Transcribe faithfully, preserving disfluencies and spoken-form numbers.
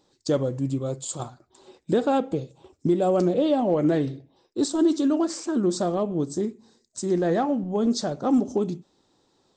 tša badudi ba Tshwane. Le gape melawana e ya gona e e swanetše le go hlalosa gabotse tsela ya go bontšha ka mokgwa